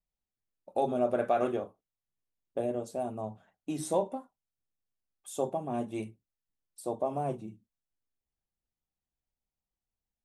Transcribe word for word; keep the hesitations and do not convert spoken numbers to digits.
o me lo preparo yo. Pero, o sea, no. ¿Y sopa? Sopa Maggi. Sopa Maggi.